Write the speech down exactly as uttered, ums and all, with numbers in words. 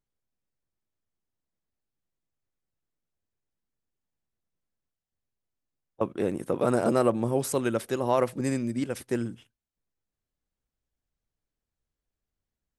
طب يعني طب انا انا لما هوصل للافتيل هعرف منين ان دي لافتيل؟